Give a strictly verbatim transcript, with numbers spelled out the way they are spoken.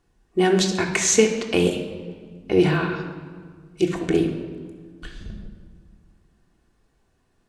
nærmest accept af, at vi har et problem.